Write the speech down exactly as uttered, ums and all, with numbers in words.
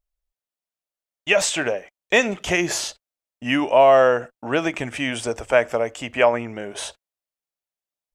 yesterday, in case you are really confused at the fact that I keep yelling moose,